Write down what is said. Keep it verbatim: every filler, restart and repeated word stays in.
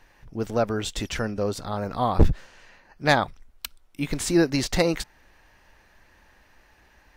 with levers to turn those on and off. Now, you can see that these tanks